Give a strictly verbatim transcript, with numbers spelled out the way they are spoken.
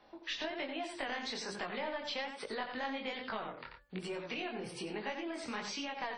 что это место раньше составляло часть Ла Плане дель Корп, где в древности находилась Масия